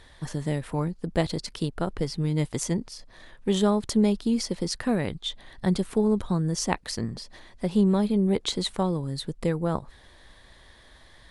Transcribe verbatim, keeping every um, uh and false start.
Arthur, therefore, the better to keep up his munificence, resolved to make use of his courage, and to fall upon the Saxons, that he might enrich his followers with their wealth.